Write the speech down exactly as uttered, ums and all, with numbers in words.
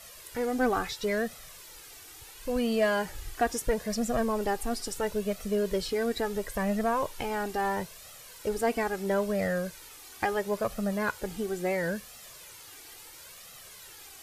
I remember last year we uh, got to spend Christmas at my mom and dad's house just like we get to do this year, which I'm excited about. And uh, it was like out of nowhere. I like woke up from a nap and he was there.